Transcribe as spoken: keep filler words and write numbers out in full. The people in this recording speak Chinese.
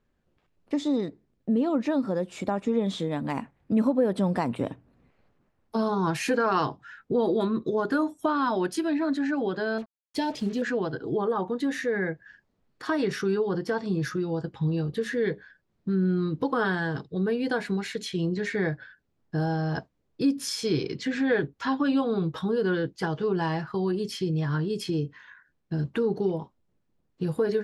就是没有任何的渠道去认识人。哎，你会不会有这种感觉？哦，是的，我我们我的话，我基本上就是我的家庭，就是我的我老公，就是他也属于我的家庭，也属于我的朋友，就是嗯，不管我们遇到什么事情，就是呃一起，就是他会用朋友的角度来和我一起聊，一起呃度过。